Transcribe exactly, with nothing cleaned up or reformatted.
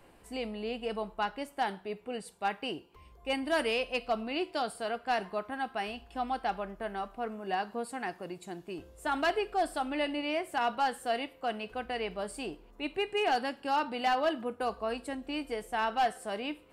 मुस्लिम league एवं Pakistan people's party केंद्र रे एक मिलित सरकार गठन पई क्षमता बंटन फॉर्मूला घोषणा करिसंती। सांबादिक सम्मेलन रे शाहबाज शरीफ को निकट रे बसी पीपीपी अध्यक्ष बिलावल भुट्टो कहिसंती जे शाहबाज शरीफ